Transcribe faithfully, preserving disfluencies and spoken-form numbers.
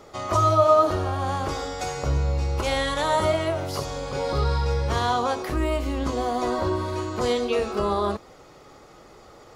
Oh, how can I ever say how I crave your love when you're gone?